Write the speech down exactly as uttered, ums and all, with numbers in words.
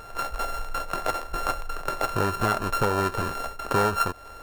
There's that until we can grow some.